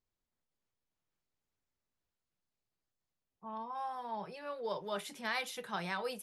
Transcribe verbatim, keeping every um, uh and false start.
哦，因为我我是挺爱吃烤鸭，我以